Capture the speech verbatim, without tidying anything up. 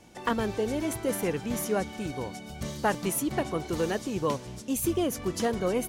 a mantener este servicio activo. Participa con tu donativo y sigue escuchando este